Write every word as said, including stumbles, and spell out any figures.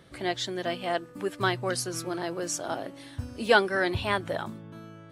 connection that I had with my horses when I was uh, younger and had them.